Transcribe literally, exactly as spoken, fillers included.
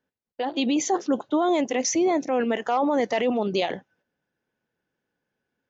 Las divisas fluctúan entre sí dentro del mercado monetario mundial.